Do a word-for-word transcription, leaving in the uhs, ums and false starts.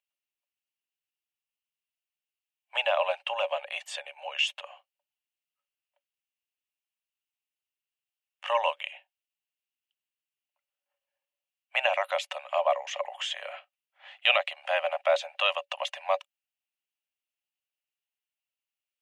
Minä olen tulevan itseni muisto. Prologi. Minä rakastan avaruusaluksia. Jonakin päivänä pääsen toivottavasti mat...